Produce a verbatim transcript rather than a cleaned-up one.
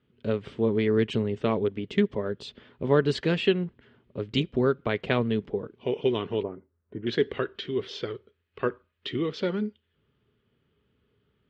of what we originally thought would be two parts, of our discussion of Deep Work by Cal Newport. Hold, hold on, hold on. Did we say part two of seven? Part two of seven?